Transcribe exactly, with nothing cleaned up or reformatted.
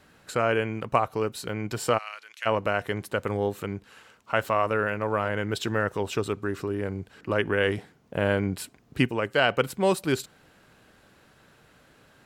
Side and Apocalypse and Desaad and Calabac and Steppenwolf and Highfather and Orion and Mister Miracle shows up briefly and Light Ray and people like that. But it's mostly